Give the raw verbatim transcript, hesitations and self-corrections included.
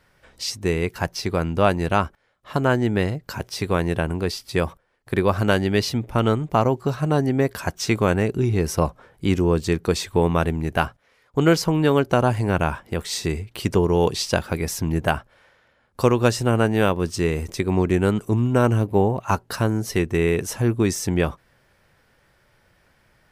시대의 가치관도 아니라 하나님의 가치관이라는 것이지요. 그리고 하나님의 심판은 바로 그 하나님의 가치관에 의해서 이루어질 것이고 말입니다. 오늘 성령을 따라 행하라 역시 기도로 시작하겠습니다. 거룩하신 하나님 아버지, 지금 우리는 음란하고 악한 세대에 살고 있으며